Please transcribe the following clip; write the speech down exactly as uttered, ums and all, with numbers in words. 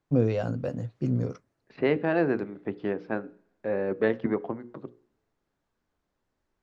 yani beni. Bilmiyorum. Şey falan dedim mi peki sen, e, belki bir komik bulur.